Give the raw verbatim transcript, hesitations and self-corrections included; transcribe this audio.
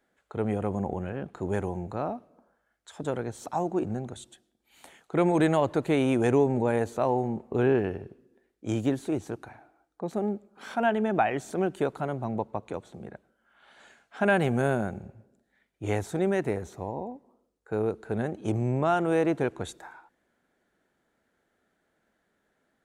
그러면 여러분은 오늘 그 외로움과 처절하게 싸우고 있는 것이죠. 그러면 우리는 어떻게 이 외로움과의 싸움을 이길 수 있을까요? 그것은 하나님의 말씀을 기억하는 방법밖에 없습니다. 하나님은 예수님에 대해서 그, 그는 임마누엘이 될 것이다.